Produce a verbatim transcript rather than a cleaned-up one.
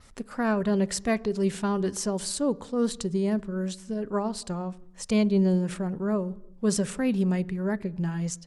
The crowd unexpectedly found itself so close to the emperors that Rostov, standing in the front row, was afraid he might be recognized.